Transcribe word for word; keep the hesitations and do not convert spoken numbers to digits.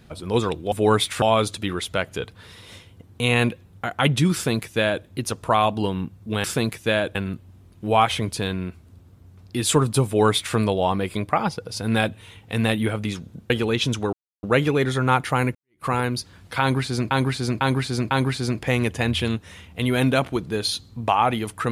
And those are forced laws to be respected. And I, I do think that it's a problem when I think that in Washington is sort of divorced from the lawmaking process, and that and that you have these regulations where regulators are not trying to create crimes, Congress isn't Congress isn't Congress isn't Congress isn't paying attention, and you end up with this body of criminal